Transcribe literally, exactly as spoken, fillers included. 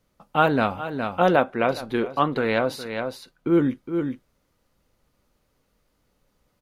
à la, à la, à la place de Andreas Hult.